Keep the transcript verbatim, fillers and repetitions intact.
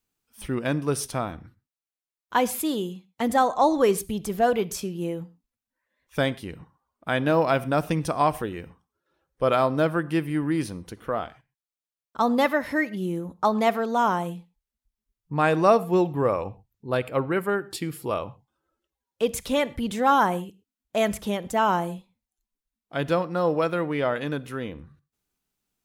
Through endless time. I see, and I'll always be devoted to you. Thank you. I know I've nothing to offer you, but I'll never give you reason to cry. I'll never hurt you, I'll never lie. My love will grow, like a river to flow. It can't be dry, and can't die. I don't know whether we are in a dream.